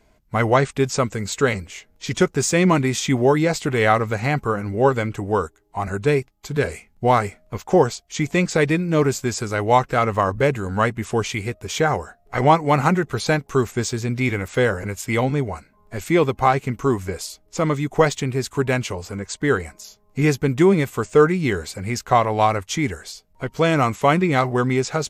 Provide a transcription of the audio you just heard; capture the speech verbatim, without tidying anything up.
My wife did something strange. She took the same undies she wore yesterday out of the hamper and wore them to work, on her date, today. Why, of course, she thinks I didn't notice this as I walked out of our bedroom right before she hit the shower. I want one hundred percent proof this is indeed an affair, and it's the only one. I feel the Pi can prove this. Some of you questioned his credentials and experience. He has been doing it for thirty years and he's caught a lot of cheaters. I plan on finding out where Mia's husband